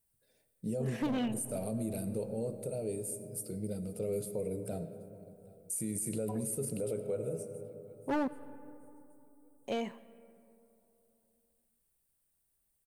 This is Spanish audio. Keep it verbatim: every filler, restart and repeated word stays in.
Y ahorita estaba mirando otra vez, estoy mirando otra vez Forrest Gump. Sí, sí la has visto, sí la recuerdas. Uf, es